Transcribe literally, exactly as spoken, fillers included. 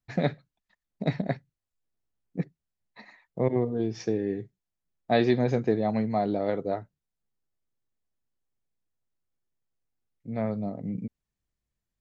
Uy, sí. Ahí sí me sentiría muy mal, la verdad. No, no.